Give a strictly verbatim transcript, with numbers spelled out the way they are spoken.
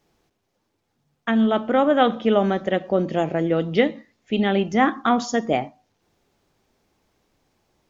En la prova del quilòmetre contrarellotge finalitzà el setè.